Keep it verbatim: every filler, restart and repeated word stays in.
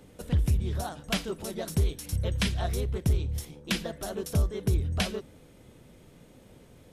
Faire finira par te poignarder. Aime-t-il à répéter? Il n'a pas le temps d'aimer, par le